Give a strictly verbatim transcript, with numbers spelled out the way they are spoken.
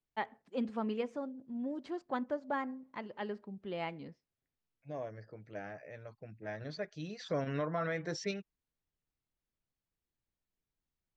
Ah, ¿en tu familia son muchos? ¿Cuántos van a, a los cumpleaños? No, en mis cumplea- en los cumpleaños aquí son normalmente cinco.